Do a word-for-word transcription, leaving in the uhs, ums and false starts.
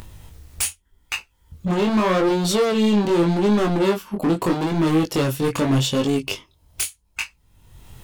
Mlima wa Rwenzori ndio mlima mrefu kuliko milima yote ya Afrika Mashariki.